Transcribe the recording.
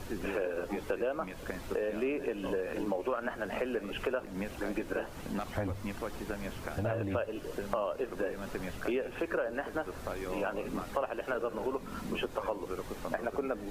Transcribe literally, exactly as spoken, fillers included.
السلامة للموضوع ان احنا نحل المشكلة من جذرها. اه ازاي؟ هي الفكرة ان احنا يعني المصطلح اللي احنا نقدر نقوله مش التخلص، احنا كنا